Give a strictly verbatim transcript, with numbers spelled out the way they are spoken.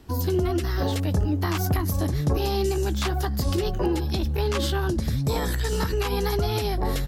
In den Arschbecken, das kannst du wie eine Mutsche verknicken. Ich bin schon jahrelang in der Nähe